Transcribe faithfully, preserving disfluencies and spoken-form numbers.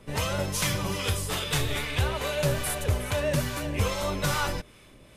Weren't you listening? Now it's too late. You're not